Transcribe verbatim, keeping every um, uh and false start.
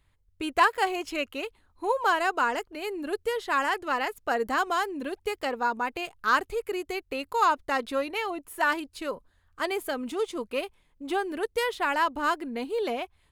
પિતા કહે છે કે, હું મારા બાળકને નૃત્ય શાળા દ્વારા સ્પર્ધામાં નૃત્ય કરવા માટે આર્થિક રીતે ટેકો આપતા જોઈને ઉત્સાહિત છું અને સમજું છું કે જો નૃત્ય શાળા ભાગ નહીં લે